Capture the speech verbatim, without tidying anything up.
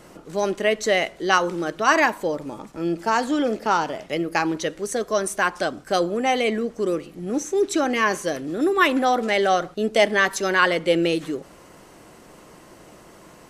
Vom trece la următoarea formă în cazul în care, pentru că am început să constatăm că unele lucruri nu funcționează, nu numai normelor internaționale de mediu,